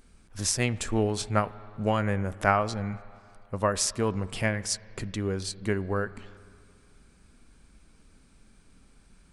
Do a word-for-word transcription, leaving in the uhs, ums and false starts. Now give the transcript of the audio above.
The same tools, not one in a thousand, of our skilled mechanics could do as good work.